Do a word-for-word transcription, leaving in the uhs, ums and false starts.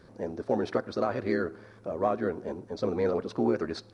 And the former instructors that I had here, uh, Roger and, and, and some of the men I went to school with, are just